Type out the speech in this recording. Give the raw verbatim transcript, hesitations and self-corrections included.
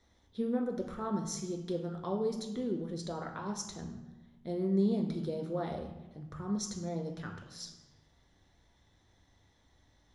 He remembered the promise he had given always to do what his daughter asked him, and in the end he gave way and promised to marry the Countess.